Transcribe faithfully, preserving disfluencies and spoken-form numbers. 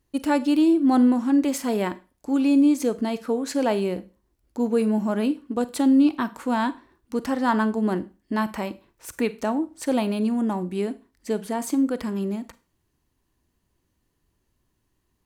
दिथागिरि मनम'हन देसाईआ कुलीनि जोबनायखौ सोलायो, गुबै महरै बच्चननि आखुआ बुथारजानांगौमोन, नाथाय स्क्रिप्टआव सोलायनायनि उनाव बियो जोबजासिम गोथाङैनो थायो।